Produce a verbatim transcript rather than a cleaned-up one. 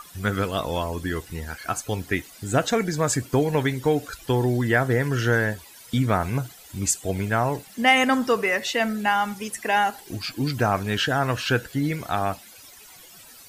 Sme veľa o audioknihách, aspoň ty. Začali by sme asi tou novinkou, ktorú ja viem, že Ivan mi spomínal. Nejenom tobě, všem nám víckrát. Už, už dávnejšie, áno, všetkým a